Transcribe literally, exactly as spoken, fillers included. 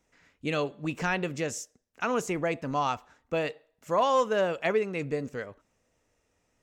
you know, we kind of just, I don't want to say write them off, but for all the, everything they've been through,